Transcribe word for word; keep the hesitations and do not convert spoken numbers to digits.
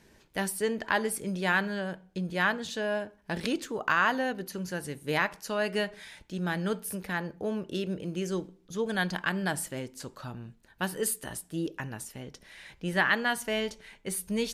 Das sind alles Indianer, indianische Rituale bzw. Werkzeuge, die man nutzen kann, um eben in diese sogenannte Anderswelt zu kommen. Was ist das, die Anderswelt? Diese Anderswelt ist nicht